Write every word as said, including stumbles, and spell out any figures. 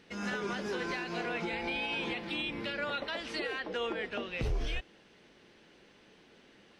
इतना मत सोचा करो, यानी यकीन करो अकल से हाथ धो बैठोगे।